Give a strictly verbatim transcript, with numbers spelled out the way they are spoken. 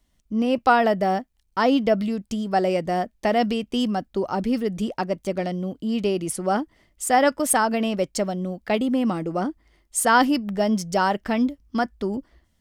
ನೇಪಾಳದ ಐಡಬ್ಲ್ಯುಟಿ ವಲಯದ ತರಬೇತಿ ಮತ್ತು ಅಭಿವೃದ್ಧಿ ಅಗತ್ಯಗಳನ್ನು ಈಡೇರಿಸುವ, ಸರಕು ಸಾಗಣೆ ವೆಚ್ಚವನ್ನು ಕಡಿಮೆ ಮಾಡುವ, ಸಾಹಿಬ್ ಗಂಜ್ ಜಾರ್ಖಂಡ್ ಮತ್ತು